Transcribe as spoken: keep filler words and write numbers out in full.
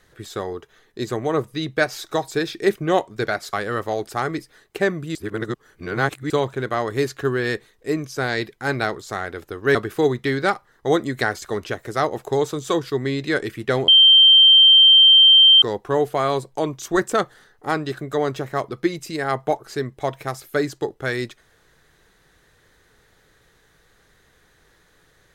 episode is on one of the best Scottish, if not the best fighter of all time. It's Ken Busey, and I will be talking about his career inside and outside of the ring. Now, before we do that, I want you guys to go and check us out, of course, on social media. If you don't, go profiles on Twitter, and you can go and check out the B T R Boxing Podcast Facebook page.